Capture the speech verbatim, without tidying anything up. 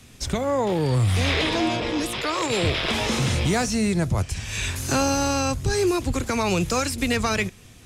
Let's go! Let's go! Ia zi, nepoate. Uh, păi, mă bucur că m-am întors. Bine v-am regăsit.